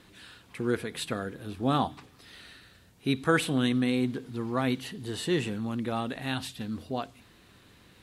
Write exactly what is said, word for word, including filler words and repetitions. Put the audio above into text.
terrific start as well. He personally made the right decision when God asked him what